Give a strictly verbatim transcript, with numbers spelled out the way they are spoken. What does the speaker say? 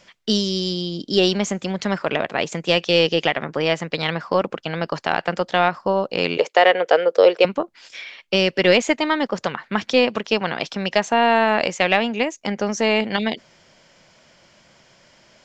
Y, y ahí me sentí mucho mejor, la verdad, y sentía que, que, claro, me podía desempeñar mejor porque no me costaba tanto trabajo el estar anotando todo el tiempo. Eh, pero ese tema me costó más, más que porque, bueno, es que en mi casa eh, se hablaba inglés, entonces no me,